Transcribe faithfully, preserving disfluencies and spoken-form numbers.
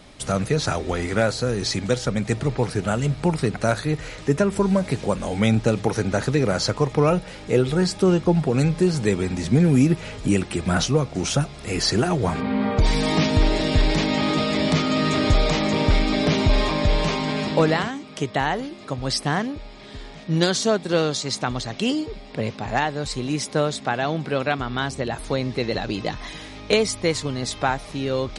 sustancias, agua y grasa, es inversamente proporcional en porcentaje, de tal forma que cuando aumenta el porcentaje de grasa corporal, el resto de componentes deben disminuir y el que más lo acusa es el agua. Hola, ¿qué tal? ¿Cómo están? Nosotros estamos aquí, preparados y listos para un programa más de La Fuente de la Vida. Este es un espacio